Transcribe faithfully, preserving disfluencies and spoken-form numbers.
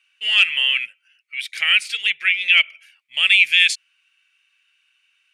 One, Moan, who's constantly bringing up money this...